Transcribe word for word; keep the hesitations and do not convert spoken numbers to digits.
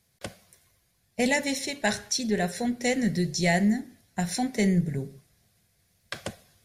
Elle avait fait partie de la fontaine de Diane à Fontainebleau.